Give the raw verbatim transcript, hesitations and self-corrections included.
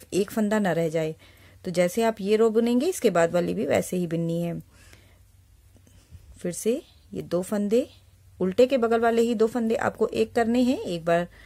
एक फंदा ना रह जाए। तो जैसे आप ये रो बुनेंगे इसके बाद वाली भी वैसे ही बुननी है। फिर से ये दो फंदे, उल्टे के बगल वाले ही दो फंदे आपको एक करने हैं। एक बार